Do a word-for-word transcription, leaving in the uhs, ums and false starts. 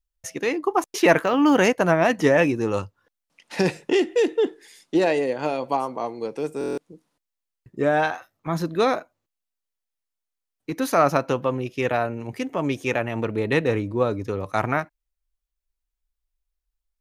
Gitu ya, gue pasti share ke lu, Re, tenang aja gitu loh. Iya iya iya, paham paham gue terus tuh. Ya maksud gue itu salah satu pemikiran, mungkin pemikiran yang berbeda dari gue gitu loh, karena